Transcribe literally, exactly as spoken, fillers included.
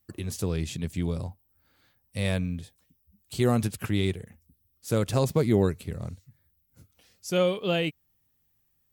installation, if you will, and Kieran's its creator. So tell us about your work, Kieran. So, like,